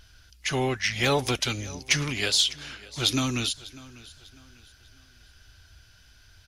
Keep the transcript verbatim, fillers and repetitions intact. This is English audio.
George Yelverton Julius was known as